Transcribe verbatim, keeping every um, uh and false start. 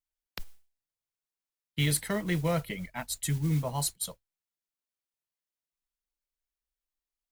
He is currently working at Toowoomba Hospital.